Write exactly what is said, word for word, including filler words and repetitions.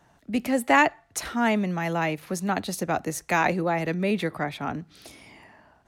Because that time in my life was not just about this guy who I had a major crush on.